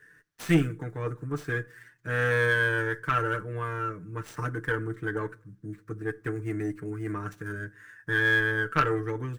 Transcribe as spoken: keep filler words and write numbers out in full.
Sim, concordo com você. É, cara, uma, uma saga que era muito legal, que, que poderia ter um remake ou um remaster, né? É, cara, os jogos